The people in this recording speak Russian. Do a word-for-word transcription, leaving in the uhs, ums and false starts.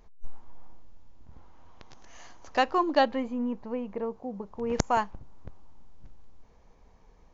в каком году зенит выиграл кубок уефа